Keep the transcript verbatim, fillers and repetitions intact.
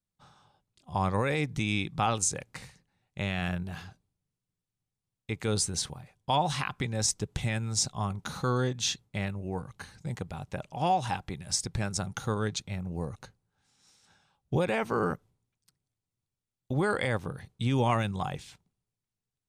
Honoré de Balzac. And it goes this way. All happiness depends on courage and work. Think about that. All happiness depends on courage and work. Whatever, wherever you are in life,